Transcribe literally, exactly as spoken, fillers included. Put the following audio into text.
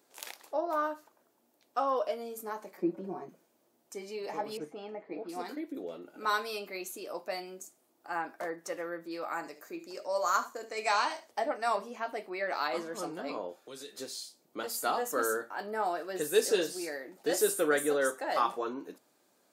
Olaf. Oh, and he's not the creepy one. Did you what have you the, seen the creepy what's one? The creepy one. Mommy and Gracie opened um, or did a review on the creepy Olaf that they got. I don't know. He had like weird eyes oh, or something. No. Was it just messed this, up this or was, uh, no? It was. Because this it is was weird. This, this is the regular pop one. It's